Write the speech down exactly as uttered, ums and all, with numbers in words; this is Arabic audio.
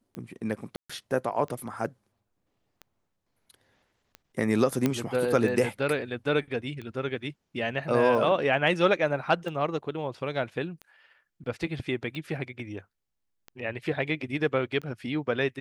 مش- انك ما بتعرفش تتعاطف مع حد. يعني اللقطة دي مش محطوطة للضحك. للدرجه للدرجه دي للدرجه دي يعني احنا اه اه يعني عايز اقول لك انا لحد النهارده كل ما بتفرج على الفيلم بفتكر فيه، بجيب فيه حاجه جديده. يعني في حاجات جديده بجيبها فيه وبلاقي